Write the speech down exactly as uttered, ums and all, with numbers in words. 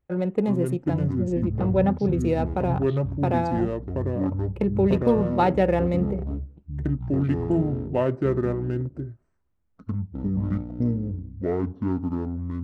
Realmente Realmente necesitan necesitan buena necesitan publicidad necesitan para buena para publicidad para que el público para vaya realmente. que el público vaya realmente. Que el público vaya realmente.